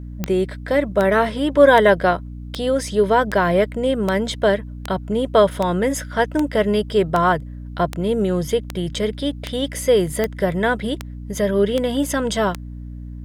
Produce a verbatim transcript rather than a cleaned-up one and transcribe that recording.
देखकर बड़ा ही बुरा लगा कि उस युवा गायक ने मंच पर अपनी परफॉर्मेंस खत्म करने के बाद अपने म्यूजिक टीचर की ठीक से इज्जत करना भी जरूरी नहीं समझा।